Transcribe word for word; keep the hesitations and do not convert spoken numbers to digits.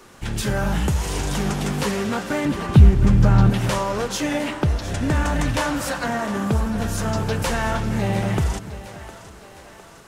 나를 감싸 안은 원단 속을 탐해